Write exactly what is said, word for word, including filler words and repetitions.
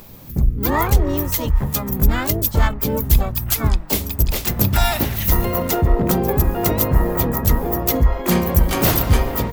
More music from ninja groove dot com.